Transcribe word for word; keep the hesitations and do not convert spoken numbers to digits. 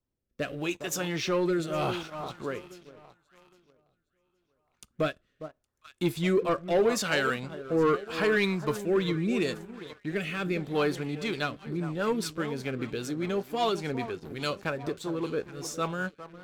That weight that's on your shoulders, oh, it's great. But if you are always hiring or hiring before you need it, you're going to have the employees when you do. Now, we know spring is going to be busy. We know fall is going to be busy. We know it kind of dips a little bit in the summer.